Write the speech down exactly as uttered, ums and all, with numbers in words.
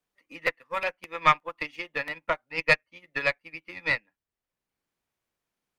il est relativement protégé d'un impact négatif de l'activité humaine.